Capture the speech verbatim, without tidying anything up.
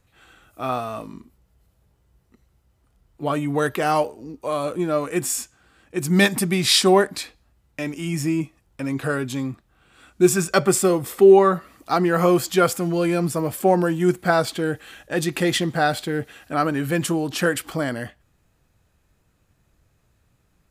um, while you work out. Uh, you know, it's it's meant to be short and easy and encouraging. This is episode four. I'm your host, Justin Williams. I'm a former youth pastor, education pastor, and I'm an eventual church planner.